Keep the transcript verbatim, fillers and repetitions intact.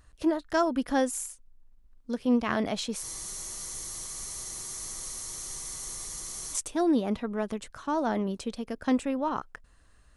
cannot go because, looking down as she s- Tilney and her brother to call on me to take a country walk.